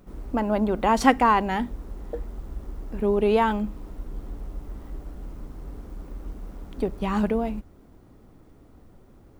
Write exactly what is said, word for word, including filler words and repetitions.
มันวันหยุดราชการนะรู้หรือยังหยุดยาวด้วย